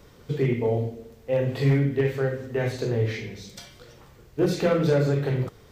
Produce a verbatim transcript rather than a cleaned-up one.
people and to different destinations. This comes as a conclusion